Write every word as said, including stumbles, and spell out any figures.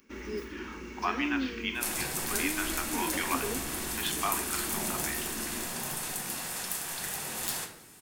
Làmines fines i endolorides de color violat, més pàl·lides que el cafè.